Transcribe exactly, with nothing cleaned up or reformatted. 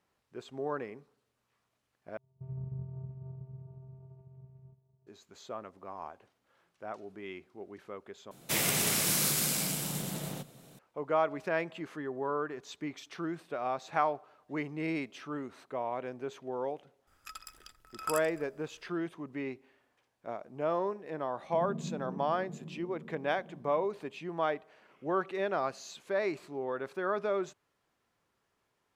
This morning is the Son of God. That will be what we focus on. Oh God, we thank you for your word. It speaks truth to us, how we need truth, God, in this world. We pray that this truth would be uh, known in our hearts and our minds, that you would connect both, that you might work in us faith, Lord. If there are those